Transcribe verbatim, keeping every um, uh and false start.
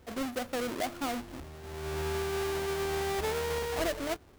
أبو جعفر الأخاذي. عرفنا